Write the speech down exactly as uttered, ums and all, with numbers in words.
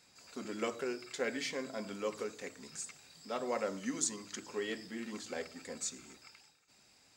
to the local tradition and the local techniques. That's what I'm using to create buildings like you can see here.